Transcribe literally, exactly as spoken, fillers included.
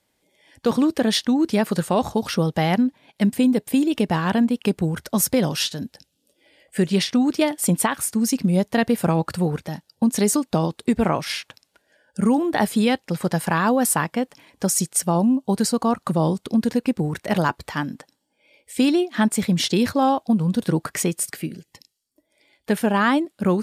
Doch laut einer Studie von der Fachhochschule Bern empfinden viele Gebärende die Geburt als belastend. Für die Studie sind sechstausend Mütter befragt worden und das Resultat überrascht. Rund ein Viertel der Frauen sagen, dass sie Zwang oder sogar Gewalt unter der Geburt erlebt haben. Viele haben sich im Stich gelassen und unter Druck gesetzt gefühlt. Der Verein Road